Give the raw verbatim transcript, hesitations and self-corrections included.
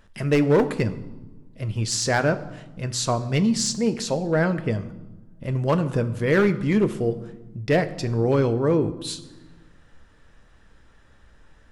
And they woke him, and he sat up and saw many snakes all round him, and one of them very beautiful, decked in royal robes.